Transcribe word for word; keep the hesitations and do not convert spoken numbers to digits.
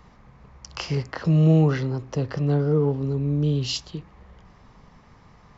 как можно так на ровном месте